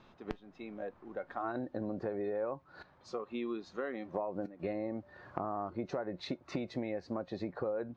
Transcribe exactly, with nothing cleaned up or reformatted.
division team at Huracan in Montevideo. So he was very involved in the game. Uh, he tried to che- teach me as much as he could.